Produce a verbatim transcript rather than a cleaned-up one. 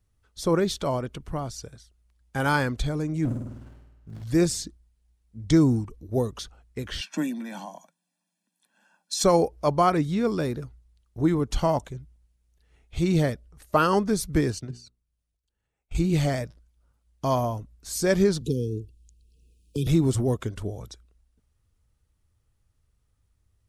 So they started the process. And I am telling you, this dude works extremely hard. So about a year later, we were talking. He had found this business. He had uh, set his goal, and he was working towards it.